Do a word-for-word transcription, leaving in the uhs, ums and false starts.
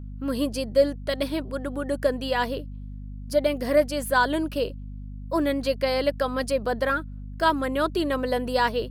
मुंहिंजी दिलि तॾहिं ॿुॾ-ॿुॾ कंदी आहे, जॾहिं घर जे ज़ालुनि खे उन्हनि जे कयल कम जे बदिरां का मञोती न मिलंदी आहे।